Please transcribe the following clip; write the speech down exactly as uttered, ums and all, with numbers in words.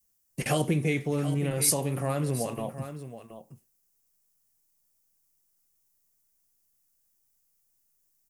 helping people and, you know, solving crimes and whatnot. Crimes and whatnot.